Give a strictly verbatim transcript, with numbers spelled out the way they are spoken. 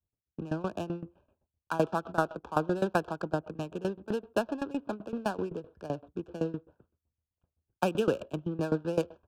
you know, and I talk about the positives, I talk about the negatives, but it's definitely something that we discuss because I do it, and he knows it.